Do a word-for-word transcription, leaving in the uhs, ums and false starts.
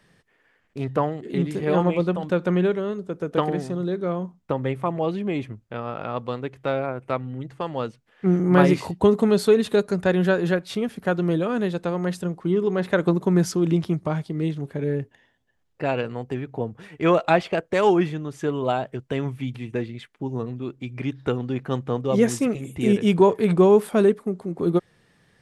Então, eles É uma realmente banda que estão tá, tá melhorando, tá, tá, tá crescendo tão, legal. tão bem famosos mesmo. É uma, é uma banda que tá, tá muito famosa. Mas e Mas, cu- quando começou eles a cantarem já, já tinha ficado melhor, né? Já tava mais tranquilo, mas, cara, quando começou o Linkin Park mesmo, cara. cara, não teve como. Eu acho que até hoje no celular eu tenho vídeos da gente pulando e gritando e cantando a E assim, música i- inteira. igual, igual eu falei com, com, igual